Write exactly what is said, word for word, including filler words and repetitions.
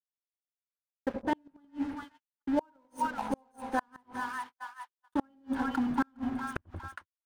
The penguin waddles across the ice, joining her companions.